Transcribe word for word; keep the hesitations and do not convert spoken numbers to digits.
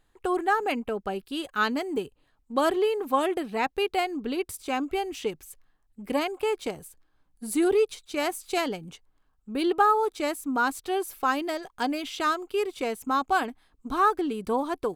ટુર્નામેન્ટો પૈકી આનંદે Berlin world rapid and blitz championships, Grenke chess, જ્યુરિચ chess challenge, Bilbao chess masters final અને Shamkir ચેસમાં પણ ભાગ લીધો હતો.